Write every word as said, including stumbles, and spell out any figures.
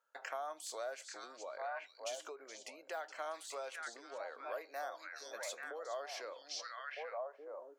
com slash Blue Wire. Just go to Indeed dot com slash Blue Wire right now and support our show. Support our show.